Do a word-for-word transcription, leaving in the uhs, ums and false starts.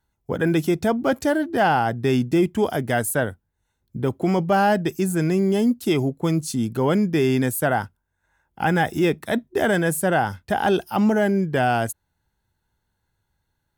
waɗanda ke tabbatar da daidaito a gasar da kuma ba da izinin yanke hukunci ga wanda ya yi nasara. Ana iya ƙaddara nasara ta al'amuran da